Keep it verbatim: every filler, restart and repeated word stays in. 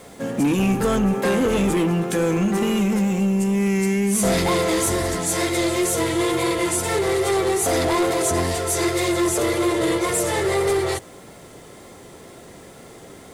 నీ గొంతే వింటుంది